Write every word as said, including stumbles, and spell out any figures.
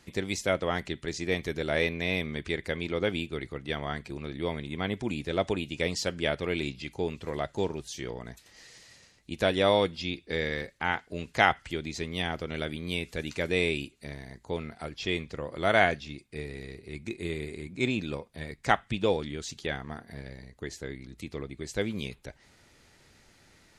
Intervistato anche il presidente della A N M Pier Camillo Davigo, ricordiamo anche uno degli uomini di Mani Pulite. La politica ha insabbiato le leggi contro la corruzione. Italia Oggi eh, ha un cappio disegnato nella vignetta di Cadei eh, con al centro la Raggi eh, e, e, e Grillo, eh, Cappidoglio si chiama, eh, questo è il titolo di questa vignetta.